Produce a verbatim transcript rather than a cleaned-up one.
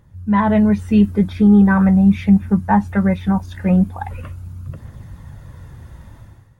Madden received a Genie nomination for Best Original Screenplay.